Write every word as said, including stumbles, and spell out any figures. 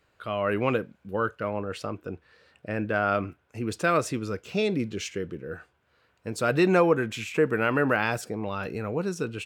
car. He wanted it worked on or something. And um, he was telling us he was a candy distributor. And so I didn't know what a distributor, and I remember asking him, like, you know, what is a distributor?